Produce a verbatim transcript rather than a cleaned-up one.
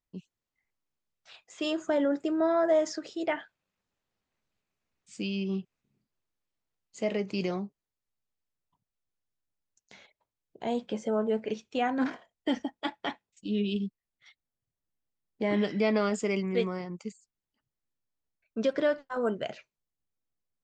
Sí, fue el último de su gira. Sí, se retiró. Ay, que se volvió cristiano. Sí, ya no, ya no va a ser el mismo Ve, de antes. yo creo que va a volver.